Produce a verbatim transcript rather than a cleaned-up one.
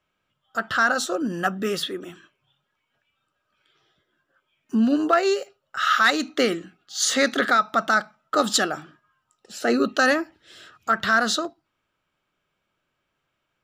अठारह सौ नब्बे ईस्वी में। मुंबई हाई तेल क्षेत्र का पता कब चला? सही उत्तर है अठारह सौ